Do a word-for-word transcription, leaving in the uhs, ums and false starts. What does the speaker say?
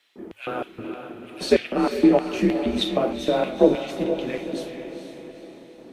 Uh, the second half, the opportunities, but uh, probably just didn't connect us.